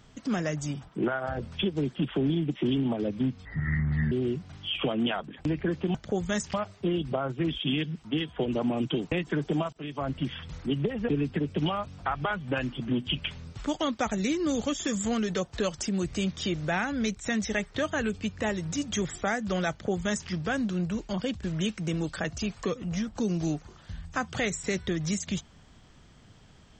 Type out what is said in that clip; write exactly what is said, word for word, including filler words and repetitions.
cette maladie. La fièvre typhoïde, c'est une maladie soignable. Le traitement provincial est basé sur des fondamentaux. Un traitement préventif. Le deuxième, c'est le traitement à base d'antibiotiques. Pour en parler, nous recevons le docteur Timothée Nkieba, médecin directeur à l'hôpital d'Idjofa dans la province du Bandundu en République démocratique du Congo. Après cette discussion,